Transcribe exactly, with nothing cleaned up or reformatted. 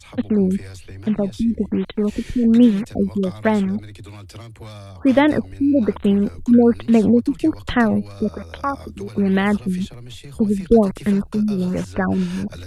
At least, and by interviews related to me, a dear friend. We then ascended between the most magnificent palace that could possibly be imagined. It was built in the city of Galileo.